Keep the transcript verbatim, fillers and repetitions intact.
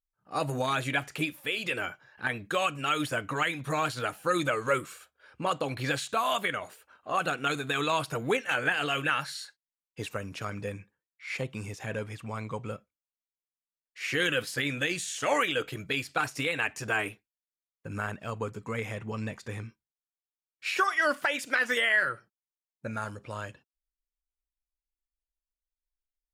Otherwise you'd have to keep feeding her, and God knows the grain prices are through the roof. My donkeys are starving off. I don't know that they'll last a winter, let alone us," his friend chimed in, shaking his head over his wine goblet. "Should have seen these sorry-looking beasts Bastien had today." The man elbowed the grey-haired one next to him. "Shut your face, Maziere," the man replied.